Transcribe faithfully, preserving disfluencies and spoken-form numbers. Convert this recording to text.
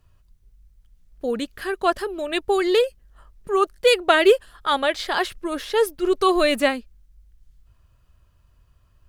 পরীক্ষার কথা মনে পড়লেই প্রত্যেকবারই আমার শ্বাস প্রশ্বাস দ্রুত হয়ে যায়।